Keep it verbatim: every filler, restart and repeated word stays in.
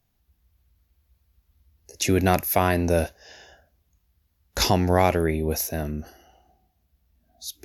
that you would not find the camaraderie with them.